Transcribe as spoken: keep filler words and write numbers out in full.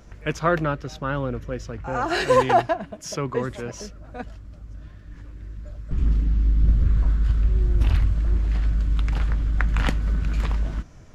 It's hard not to smile in a place like this. I mean, it's so gorgeous.